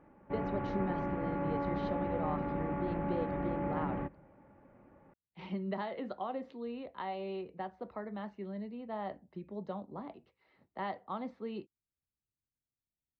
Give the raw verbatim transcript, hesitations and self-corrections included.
It's what true masculinity is. You're showing it off. You're being big. You're being loud. And that is honestly, I, that's the part of masculinity that people don't like. That honestly